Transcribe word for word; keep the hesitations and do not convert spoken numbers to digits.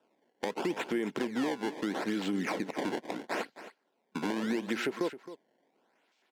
Отсутствием предлогов и связующих чувств. Для ее дешифровки